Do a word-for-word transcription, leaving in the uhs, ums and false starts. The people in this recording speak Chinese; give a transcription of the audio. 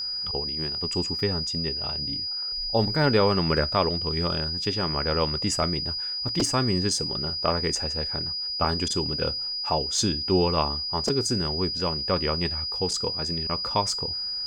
头里面、啊、都做出非常经典的案例。哦、我们刚才聊完了我们两大龙头以后，那接下来我们聊聊我们第三名、啊啊、第三名是什么呢？大家可以猜猜看、啊、答案就是我们的好事多啦、啊、这个字呢，我也不知道你到底要念它 Costco 还是念它 Costco。